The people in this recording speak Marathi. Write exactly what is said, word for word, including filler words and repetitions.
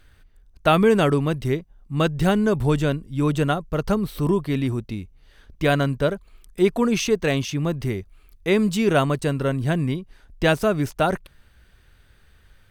तामिळनाडूमध्ये मध्यान्ह भोजन योजना प्रथम सुरू केली होती, त्यानंतर एकोणीसशे त्र्याऐंशी मध्ये एम जी रामचंद्रन ह्यांनी त्याचा विस्तार